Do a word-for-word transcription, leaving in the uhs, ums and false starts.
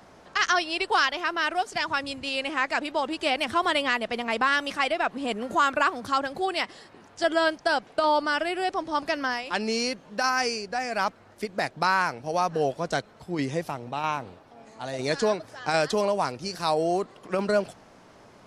เอาอย่างนี้ดีกว่านะคะมาร่วมแสดงความยินดีนะคะกับพี่โบพี่เกดเนี่ยเข้ามาในงานเนี่ยเป็นยังไงบ้างมีใครได้แบบเห็นความรักของเขาทั้งคู่เนี่ยเจริญเติบโตมาเรื่อยๆพร้อมๆกันไหมอันนี้ได้ได้รับฟีดแบ็กบ้างเพราะว่าโบก็จะคุยให้ฟังบ้างอะไรอย่างเงี้ยช่วงช่วงระหว่างที่เขาเริ่มเริ่ม